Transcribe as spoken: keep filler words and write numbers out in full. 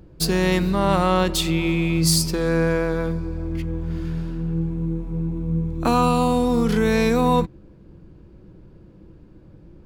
Sei Magister Aureo